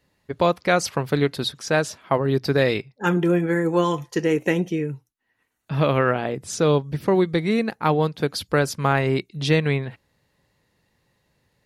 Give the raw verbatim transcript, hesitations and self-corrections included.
The podcast From Failure to Success. How are you today? I'm doing very well today. Thank you. All right. So before we begin, I want to express my genuine